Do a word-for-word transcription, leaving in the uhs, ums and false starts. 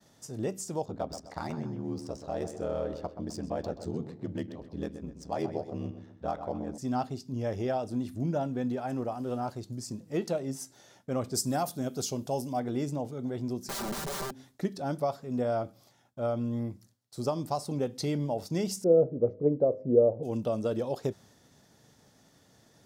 Letzte Woche gab es keine News, das heißt, ich habe ein bisschen weiter zurückgeblickt auf die letzten zwei Wochen. Da kommen jetzt die Nachrichten hierher. Also nicht wundern, wenn die eine oder andere Nachricht ein bisschen älter ist. Wenn euch das nervt und ihr habt das schon tausendmal gelesen auf irgendwelchen sozialen Medien, klickt einfach in der ähm, Zusammenfassung der Themen aufs nächste, überspringt das hier und dann seid ihr auch happy.